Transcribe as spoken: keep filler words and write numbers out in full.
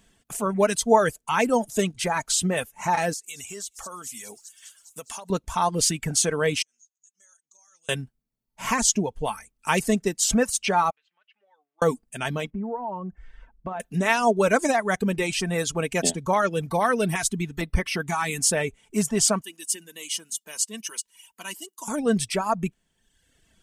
For what it's worth, I don't think Jack Smith has in his purview the public policy considerations that Merrick Garland has to apply. I think that Smith's job is much more rote, and I might be wrong, but now whatever that recommendation is when it gets yeah. to Garland, Garland has to be the big picture guy and say, is this something that's in the nation's best interest? But I think Garland's job becomes